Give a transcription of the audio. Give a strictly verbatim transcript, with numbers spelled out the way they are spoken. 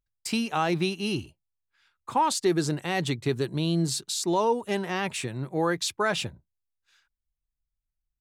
T I V E. Costive is an adjective that means slow in action or expression.